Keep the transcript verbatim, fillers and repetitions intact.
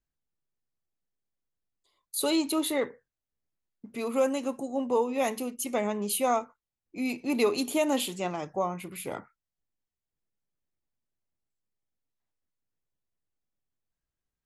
所以就是，比如说那个故宫博物院，就基本上你需要预预留一天的时间来逛，是不是？